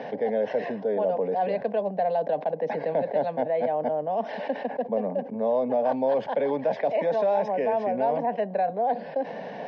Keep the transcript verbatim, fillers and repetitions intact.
Porque en el ejército y bueno, la policía. Habría que preguntar a la otra parte si te metes la medalla o no, ¿no? Bueno, no, no hagamos preguntas capciosas. Eso, vamos, que vamos, si no... vamos a centrarnos.